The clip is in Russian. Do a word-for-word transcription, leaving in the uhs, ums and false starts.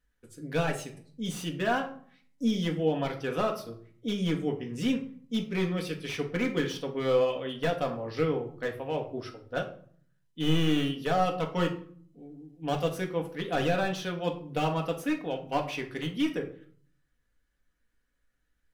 гасит и себя, и его амортизацию, и его бензин, и приносит еще прибыль, чтобы я там жил, кайфовал, кушал, да? И я такой мотоцикл, в кредит, а я раньше вот до мотоцикла вообще кредиты